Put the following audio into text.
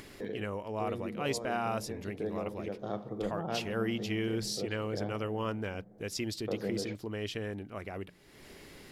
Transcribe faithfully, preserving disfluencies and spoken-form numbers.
you know, a lot of like ice baths and drinking a lot of like tart cherry juice, you know, is another one that, that seems to decrease inflammation. And like I would